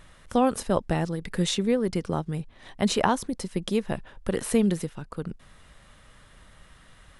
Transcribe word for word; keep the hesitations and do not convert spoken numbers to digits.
Florence felt badly because she really did love me, and she asked me to forgive her, but it seemed as if I couldn't.